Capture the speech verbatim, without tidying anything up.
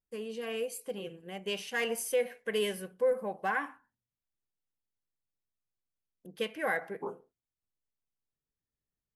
Isso aí já é extremo, né? Deixar ele ser preso por roubar, o que é pior. por-